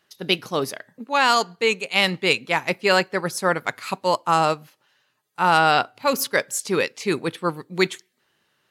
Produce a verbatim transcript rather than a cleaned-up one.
the big closer. Well, big and big. Yeah, I feel like there were sort of a couple of uh, postscripts to it too, which were which